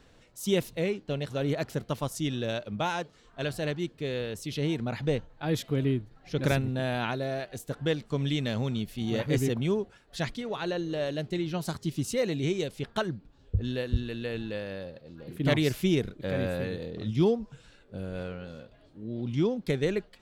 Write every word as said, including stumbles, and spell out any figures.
سي اف اي تو ناخذ عليه اكثر تفاصيل من بعد. اهلا وسهلا بك سي شهير، مرحبا. عايشك وليد، شكرا نسمي. على استقبالكم لينا هوني في اس ام يو. باش نحكيو على الانتليجنس ارتيفيسيال اللي هي في قلب الكارير فير اليوم، واليوم كذلك